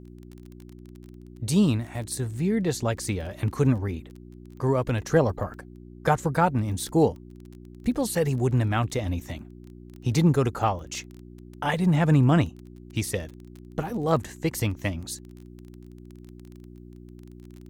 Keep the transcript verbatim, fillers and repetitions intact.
Dean had severe dyslexia and couldn't read. Grew up in a trailer park. Got forgotten in school. People said he wouldn't amount to anything. He didn't go to college. I didn't have any money, he said, but I loved fixing things.